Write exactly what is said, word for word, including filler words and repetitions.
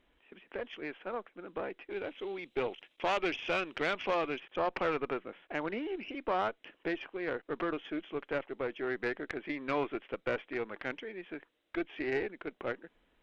Eventually his son will come in and buy too. That's what we built. Father's son, grandfather's, it's all part of the business. And when he he bought, basically, our Roberto Suits, looked after by Jerry Baker, because he knows it's the best deal in the country, and he's a good C A and a good partner.